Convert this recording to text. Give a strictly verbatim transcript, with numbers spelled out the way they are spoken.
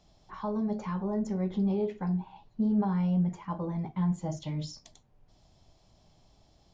Holometabolans originated from hemimetabolan ancestors.